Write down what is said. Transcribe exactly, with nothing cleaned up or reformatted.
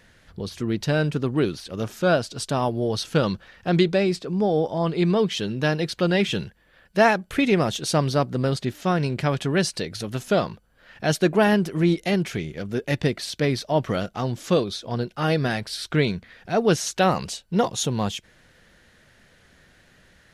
was to return to the roots of the first Star Wars film and be based more on emotion than explanation. That pretty much sums up the most defining characteristics of the film. As the grand re-entry of the epic space opera unfolds on an IMAX screen, I was stunned, not so much